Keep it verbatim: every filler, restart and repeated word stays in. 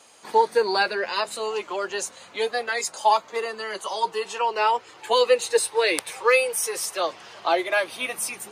Quilted leather, absolutely gorgeous. You have that nice cockpit in there. It's all digital now. twelve inch display, train system. Uh, you're gonna have heated seats